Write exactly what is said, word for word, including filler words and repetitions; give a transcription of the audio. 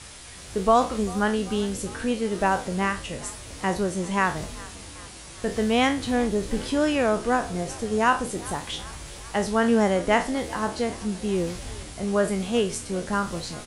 the bulk of his money being secreted about the mattress, as was his habit. But the man turned with peculiar abruptness to the opposite section, as one who had a definite object in view and was in haste to accomplish it.